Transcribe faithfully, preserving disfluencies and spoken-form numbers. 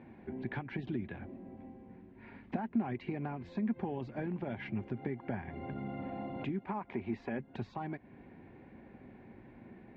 the country's leader. That night he announced Singapore's own version of the Big Bang, due partly, he said, to Simon...